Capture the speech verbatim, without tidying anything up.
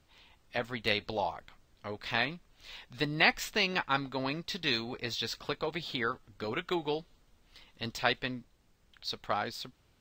everyday blog. Okay? The next thing I'm going to do is just click over here, go to Google, and type in, surprise,